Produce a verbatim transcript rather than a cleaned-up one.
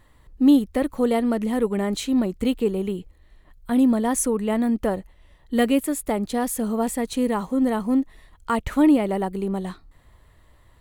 मी इतर खोल्यांमधल्या रुग्णांशी मैत्री केलेली आणि मला सोडल्यानंतर लगेचच त्यांच्या सहवासाची राहून राहून आठवण यायला लागली मला.